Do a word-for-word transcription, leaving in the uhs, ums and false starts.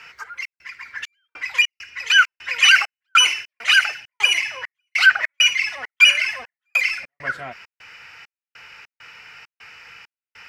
My shot.